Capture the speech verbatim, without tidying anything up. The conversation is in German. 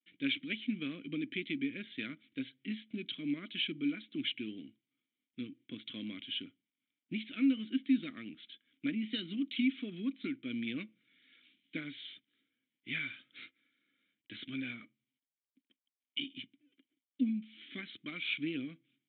Da sprechen wir über eine P T B S, ja. Das ist eine traumatische Belastungsstörung. Eine posttraumatische. Nichts anderes ist diese Angst. Na, die ist ja so tief verwurzelt bei mir, dass, ja, dass man da ich, unfassbar schwer